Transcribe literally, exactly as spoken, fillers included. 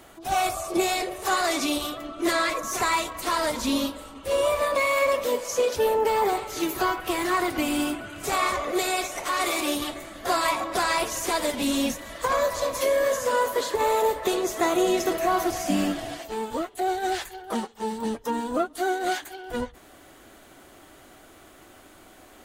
It's nymphology, not psychology. Even in a gypsy dream, girl, that you fucking ought to be. That Miss Oddity, but by Sotheby's. Option to a selfish man who thinks that he's the prophecy.